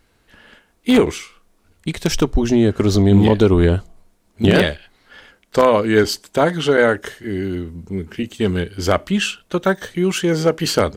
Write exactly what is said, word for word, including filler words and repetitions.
I już. I ktoś to później, jak rozumiem, nie. moderuje. Nie? Nie. To jest tak, że jak klikniemy zapisz, to tak już jest zapisane.